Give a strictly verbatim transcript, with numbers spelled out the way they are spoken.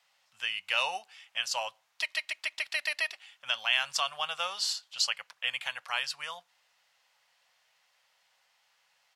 the go, and it's all tick, tick, tick, tick, tick, tick, tick, tick, and then lands on one of those, just like a, any kind of prize wheel.